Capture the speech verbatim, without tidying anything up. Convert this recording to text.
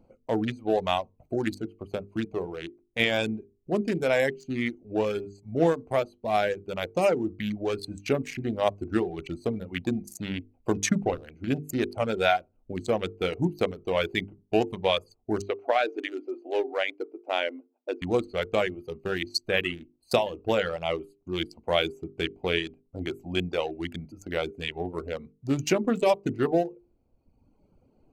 a reasonable amount, forty-six percent free throw rate. And one thing that I actually was more impressed by than I thought I would be was his jump shooting off the dribble, which is something that we didn't see from two-point range. We didn't see a ton of that when we saw him at the Hoop Summit, though I think both of us were surprised that he was as low-ranked at the time as he was, because I thought he was a very steady, solid player, and I was really surprised that they played, I guess Lindell Wiggins is the guy's name, over him. Those jumpers off the dribble,